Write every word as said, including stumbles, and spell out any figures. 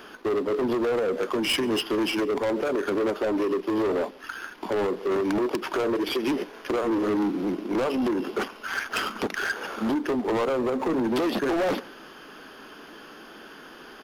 говорю, потом загорает. Такое ощущение, что речь идет о фонтане, хотя на самом деле это зона. Вот. Мы тут в камере сидим, сравниваем наш быт, бытом ворам законе. То есть у вас